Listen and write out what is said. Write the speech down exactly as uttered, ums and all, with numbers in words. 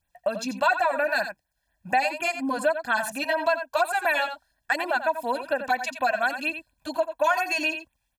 अजिबात आवडनात. बँकेक म्हजो खासगी नंबर कसो मेळ्ळो आनी म्हाका फोन करपाची परवानगी तुका कोणें दिली?